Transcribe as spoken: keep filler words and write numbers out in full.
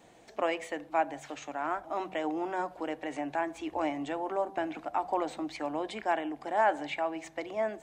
Proiect se va desfășura împreună cu reprezentanții O N G-urilor, pentru că acolo sunt psihologi care lucrează și au experiență